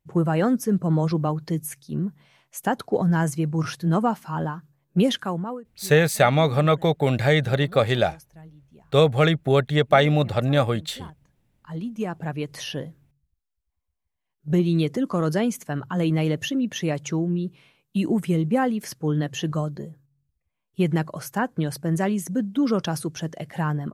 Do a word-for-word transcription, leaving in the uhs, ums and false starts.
pływającym po Morzu Bałtyckim, statku o nazwie Bursztynowa Fala, mieszkał mały... Se ଶ୍ୟାମଘନକୁ କୁଣ୍ଢାଇ ଧରି କହିଲା, ତୋ ଭଳି ପୁଅଟିଏ ପାଇ ମୁଁ ଧନ୍ୟ ହୋଇଛି. A Lidia prawie trzy. Byli nie tylko rodzeństwem, ale i najlepszymi przyjaciółmi i uwielbiali wspólne przygody. Jednak ostatnio spędzali zbyt dużo czasu przed ekranem,